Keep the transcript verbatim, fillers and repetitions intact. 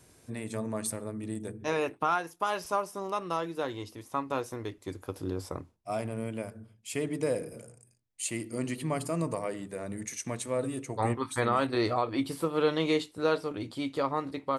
En heyecanlı maçlardan biriydi. Evet, Paris Paris Arsenal'dan daha güzel geçti. Biz tam tersini bekliyorduk, hatırlıyorsan. Aynen öyle. Şey bir de şey önceki maçtan da daha iyiydi. Hani üç üç maçı vardı ya çok Kanka fenaydı. yükselmişti. Abi iki sıfır öne geçtiler, sonra iki iki Handrik